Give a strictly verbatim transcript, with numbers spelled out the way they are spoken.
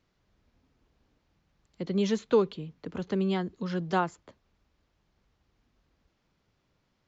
Это не жестокий, ты просто меня уже даст.